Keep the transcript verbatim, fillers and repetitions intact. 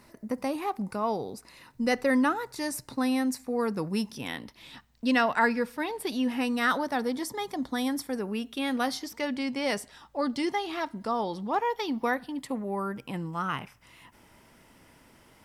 that they have goals, that they're not just plans for the weekend. You know, are your friends that you hang out with, are they just making plans for the weekend? Let's just go do this. Or do they have goals? What are they working toward in life?